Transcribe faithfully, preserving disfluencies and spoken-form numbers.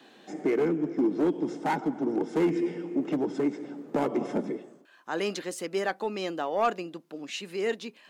esperando que os outros façam por vocês o que vocês podem fazer. Além de receber a comenda Ordem do Ponche Verde,